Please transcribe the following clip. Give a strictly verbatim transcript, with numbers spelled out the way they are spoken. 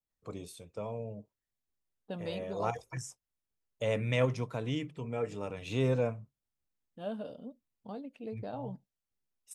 por isso. Então, Também é, lá gosto. é mel de eucalipto, mel de laranjeira. Aham. Olha que Então, legal.